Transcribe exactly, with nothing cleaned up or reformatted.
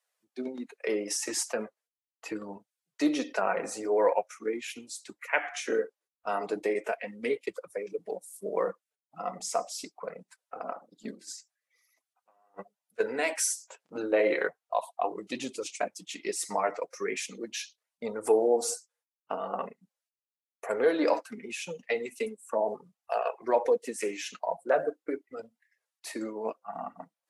do need a system to digitize your operations, to capture um, the data and make it available for um, subsequent uh, use. Uh, the next layer of our digital strategy is smart operation, which involves um, primarily automation, anything from uh, robotization of lab equipment to uh,